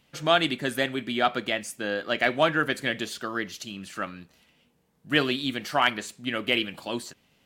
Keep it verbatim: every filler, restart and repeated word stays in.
money because then we'd be up against the, like, I wonder if it's going to discourage teams from really even trying to, you know, get even close.